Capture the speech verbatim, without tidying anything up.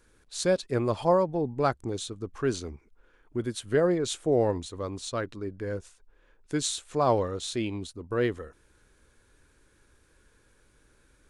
Set in the horrible blackness of the prison, with its various forms of unsightly death, this flower seems the braver.